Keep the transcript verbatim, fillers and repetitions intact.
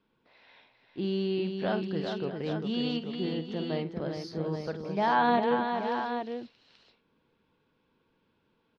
E pronto, coisas que eu aprendi, que também posso partilhar.